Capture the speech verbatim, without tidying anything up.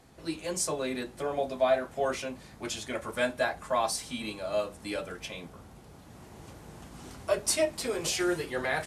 insulated thermal divider portion, which is going to prevent that cross heating of the other chamber. A tip to ensure that your mattress